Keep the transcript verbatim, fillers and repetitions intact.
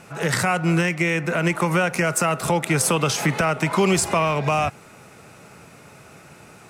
אחד נגד. אני קובע כי הצעת חוק יסוד השפיטה תיקון מספר ארבע